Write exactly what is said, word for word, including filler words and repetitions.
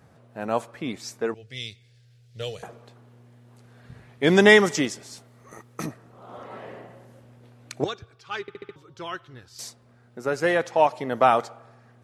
and of peace there will be no end. In the name of Jesus. What type of darkness is Isaiah talking about